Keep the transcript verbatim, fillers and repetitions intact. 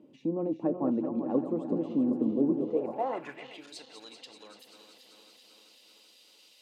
machine learning pipeline that can be outsourced to machines, the more we can take advantage of G P U's ability to learn